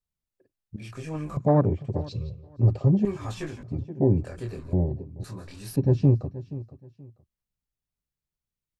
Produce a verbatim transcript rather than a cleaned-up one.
陸上に関わる人たちに、まあ、単純に走るっていう行為だけでも、その技術的な進化